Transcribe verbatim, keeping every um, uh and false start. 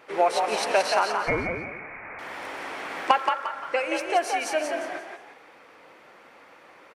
Was ist der Sun? But, but, the Easter season